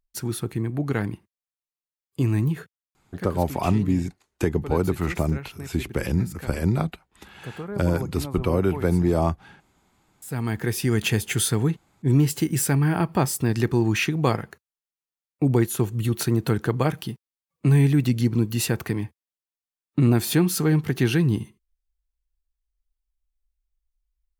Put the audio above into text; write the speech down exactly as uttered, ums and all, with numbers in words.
с высокими буграми. И на них darauf an, wie der Gebäudebestand sich verändert. Das bedeutet, wenn wir самая красивая часть чусовой вместе и самая опасная для плывущих барок. У бойцов бьются не только барки, но и люди гибнут десятками. На всем своем протяжении.